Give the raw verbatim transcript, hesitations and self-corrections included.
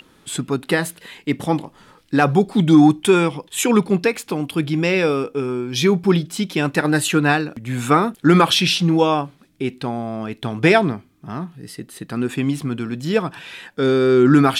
ce podcast et prendre là beaucoup de hauteur sur le contexte entre guillemets euh, euh, géopolitique et international du vin. Le marché chinois est en, est en berne. Hein, et c'est, c'est un euphémisme de le dire. Euh, le marché